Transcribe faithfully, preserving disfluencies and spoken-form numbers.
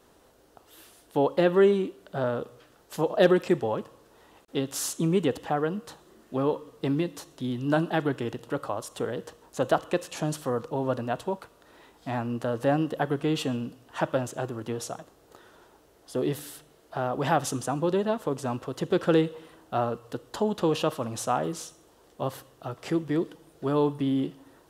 For every, uh, for every cuboid, its immediate parent will emit the non-aggregated records to it. So that gets transferred over the network, and uh, then the aggregation happens at the reduce side. So if uh, we have some sample data, for example, typically uh, the total shuffling size of a cube build will be